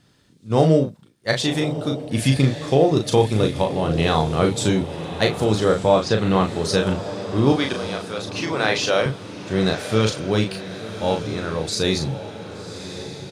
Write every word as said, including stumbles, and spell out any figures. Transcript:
Normal, actually, if you can, if you can call the Talking League hotline now on oh two, eight four oh five, seven nine four seven, we will be doing our first Q and A show during that first week of the N R L season.